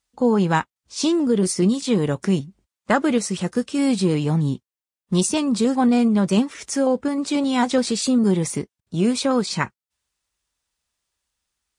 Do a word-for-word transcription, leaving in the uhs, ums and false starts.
好位はシングルスにじゅうろくい、ダブルスひゃくきゅうじゅうよんい。にせんじゅうごねんの全仏オープンジュニア女子シングルス優勝者。